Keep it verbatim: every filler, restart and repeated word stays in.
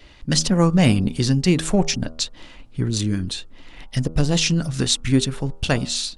"Mister Romayne is indeed fortunate," he resumed, "in the possession of this beautiful place.